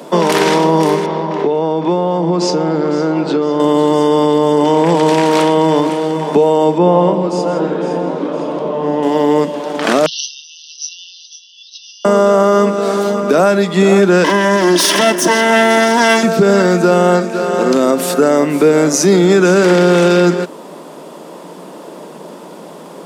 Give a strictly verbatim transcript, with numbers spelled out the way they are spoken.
بابا حسین جان، بابا حسین جان، درگیر عشقت ای پدر، رفتم به زیرت